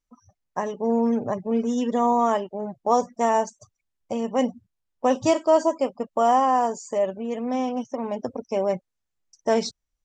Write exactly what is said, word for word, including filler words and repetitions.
algún, algún libro, algún podcast, eh, bueno, cualquier cosa que, que pueda servirme en este momento, porque bueno, estoy